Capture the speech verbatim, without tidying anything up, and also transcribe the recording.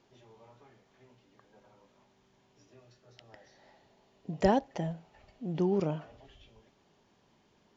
дата дура